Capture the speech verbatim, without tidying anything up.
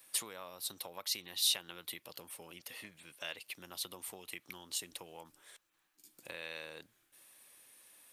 tror jag som tar vacciner känner väl typ att de får inte huvudvärk, men alltså de får typ någon symptom. Eh,